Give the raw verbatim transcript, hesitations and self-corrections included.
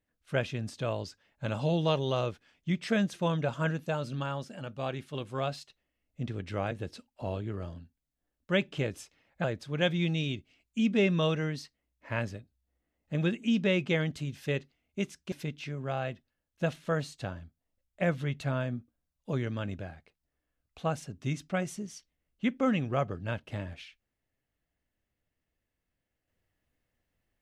fresh installs, and a whole lot of love, you transformed one hundred thousand miles and a body full of rust into a drive that's all your own. Brake kits, lights, whatever you need, eBay Motors has it. And with eBay Guaranteed Fit, it's going to fit your ride the first time, every time, or your money back. Plus, at these prices, you're burning rubber, not cash.